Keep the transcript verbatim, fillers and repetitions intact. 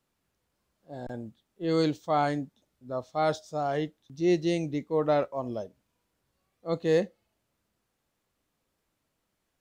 and you will find the first site, Jijing Decoder Online. Okay.